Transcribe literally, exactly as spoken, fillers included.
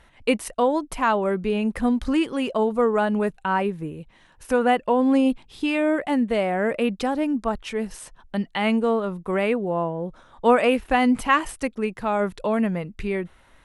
its old tower being completely overrun with ivy, so that only here and there a jutting buttress, an angle of grey wall, or a fantastically carved ornament peered.